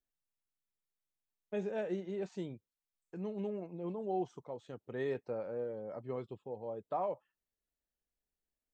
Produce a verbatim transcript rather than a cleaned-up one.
Mas é, e e assim, eu não não eu não ouço Calcinha Preta, eh, Aviões do Forró e tal